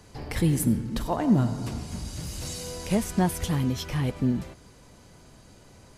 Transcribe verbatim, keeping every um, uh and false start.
Krisenträume. Kästners Kleinigkeiten.